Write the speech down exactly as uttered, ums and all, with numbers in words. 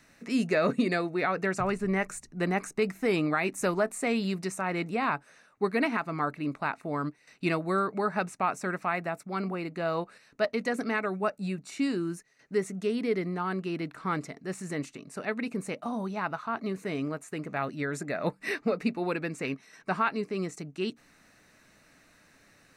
The ego, you know, we there's always the next the next big thing, right? So let's say you've decided, yeah, we're going to have a marketing platform. You know, we're we're HubSpot certified. That's one way to go. But it doesn't matter what you choose, this gated and non-gated content. This is interesting. So everybody can say, oh, yeah, the hot new thing. Let's think about years ago, what people would have been saying. The hot new thing is to gate